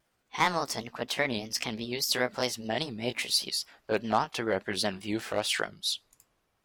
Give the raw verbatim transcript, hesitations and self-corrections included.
Hamilton quaternions can be used to replace many matrices, but not to represent view frustrums.